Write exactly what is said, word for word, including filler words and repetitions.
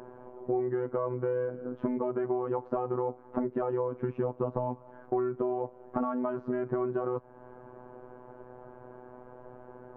본교회 가운데 증거되고 역사하도록 함께하여 주시옵소서. 오늘도 하나님 말씀의 대언자로